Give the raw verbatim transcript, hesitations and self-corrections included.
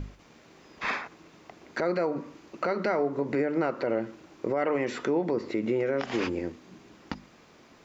Когда у, когда у губернатора Воронежской области день рождения?